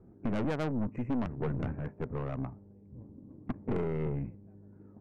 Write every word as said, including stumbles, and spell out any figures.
Y le había dado muchísimas vueltas a este programa. Eh,